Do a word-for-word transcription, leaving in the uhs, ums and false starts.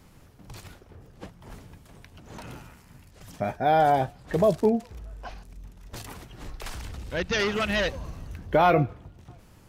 Haha! Come on, fool! Right there, he's one hit. Got him.